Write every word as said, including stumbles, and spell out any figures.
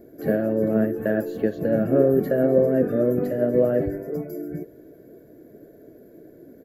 Hotel life, that's just a hotel life, hotel life.